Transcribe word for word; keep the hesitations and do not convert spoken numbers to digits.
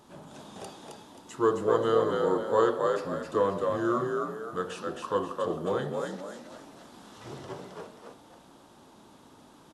Thread one end of our pipe, which we've done here. Next we'll cut it to length.